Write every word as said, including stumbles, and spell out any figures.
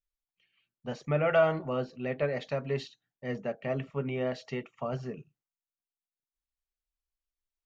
The Smilodon was later established as the California state fossil.